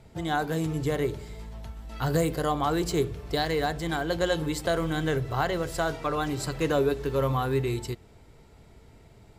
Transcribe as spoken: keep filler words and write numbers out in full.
ની આગાહીની જ્યારે આગાહી કરવામાં આવી છે ત્યારે રાજ્યના અલગ અલગ વિસ્તારોની અંદર ભારે વરસાદ પડવાની શક્યતા વ્યક્ત કરવામાં આવી રહી છે।